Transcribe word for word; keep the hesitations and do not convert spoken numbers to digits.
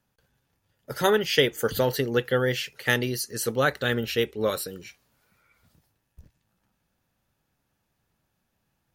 A common shape for salty licorice candies is the black diamond-shaped lozenge.